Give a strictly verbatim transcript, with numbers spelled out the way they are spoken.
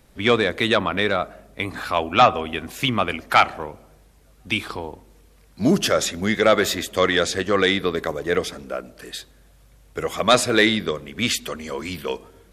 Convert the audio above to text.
vio de aquella manera enjaulado y encima del carro, dijo: muchas y muy graves historias he yo leído de caballeros andantes, pero jamás he leído, ni visto, ni oído